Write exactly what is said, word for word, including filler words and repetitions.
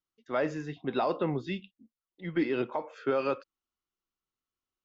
weil sie sich mit lauter Musik über ihre Kopfhörer